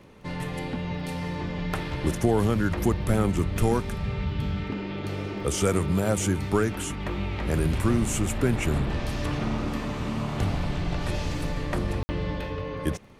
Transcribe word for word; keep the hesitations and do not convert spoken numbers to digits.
With four hundred foot-pounds of torque, a set of massive brakes, and improved suspension, it's